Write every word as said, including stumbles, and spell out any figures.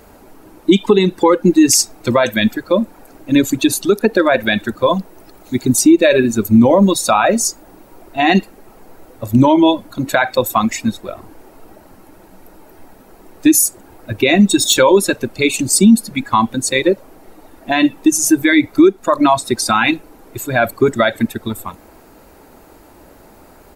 Equally important is the right ventricle. And if we just look at the right ventricle, we can see that it is of normal size and of normal contractile function as well. This, again, just shows that the patient seems to be compensated, and this is a very good prognostic sign if we have good right ventricular function.